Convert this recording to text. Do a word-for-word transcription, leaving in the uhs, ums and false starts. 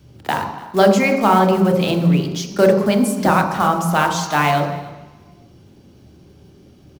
that. Luxury quality within reach. Go to quince dot com slash style